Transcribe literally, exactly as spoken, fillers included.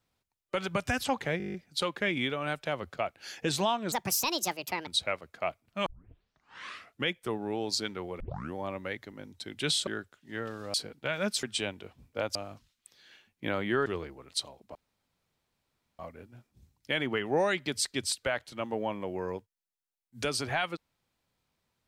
But but that's okay. It's okay. You don't have to have a cut. As long as the percentage of your tournaments have a cut. Oh. Make the rules into whatever you want to make them into. Just so you're, you're uh, that, that's your agenda. That's, uh, you know, you're really what it's all about, about, isn't it? Anyway, Rory gets gets back to number one in the world. Does it have a